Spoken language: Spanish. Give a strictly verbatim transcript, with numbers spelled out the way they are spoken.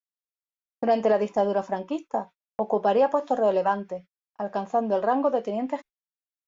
Durante la dictadura franquista ocuparía puestos relevantes, alcanzando el rango de teniente general.